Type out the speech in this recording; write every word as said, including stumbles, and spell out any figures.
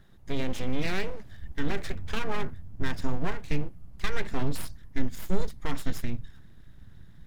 the engineering, electric power, metalworking, chemicals, and food processing.